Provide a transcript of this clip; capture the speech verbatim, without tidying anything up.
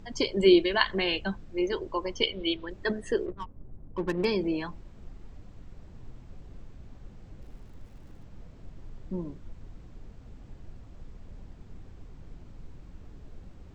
Có chuyện gì với bạn bè không? Ví dụ có cái chuyện gì muốn tâm sự không? Có vấn đề gì không? Ừ.